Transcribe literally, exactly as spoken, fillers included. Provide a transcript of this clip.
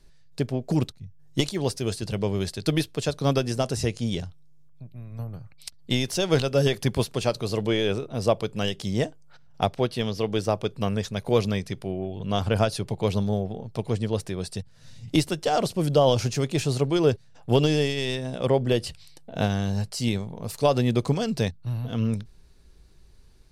Типу, куртки. Які властивості треба вивести? Тобі спочатку треба дізнатися, які є. Ну, да. І це виглядає, як, типу, спочатку зроби запит на які є, а потім зроби запит на них на кожний, типу, на агрегацію по кожному, по кожній властивості. І стаття розповідала, що чуваки, що зробили, вони роблять е, ці вкладені документи, угу.